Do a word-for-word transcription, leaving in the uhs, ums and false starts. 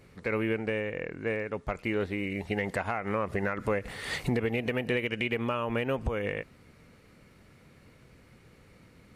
pero viven de, de los partidos y sin encajar, ¿no? Al final, pues, independientemente de que te tiren más o menos, pues